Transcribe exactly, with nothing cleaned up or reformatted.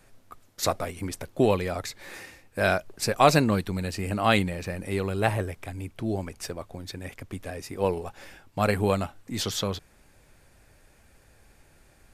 sata ihmistä kuoliaaksi. Se asennoituminen siihen aineeseen ei ole lähellekään niin tuomitseva kuin sen ehkä pitäisi olla. Marihuona isossa osassa